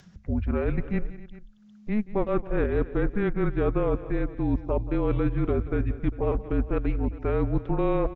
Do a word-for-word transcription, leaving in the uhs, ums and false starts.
पूछ रहा है। लेकिन एक बात है, पैसे अगर ज्यादा आते हैं तो सामने वाला जो रहता है जिसके पास पैसा नहीं होता है वो थोड़ा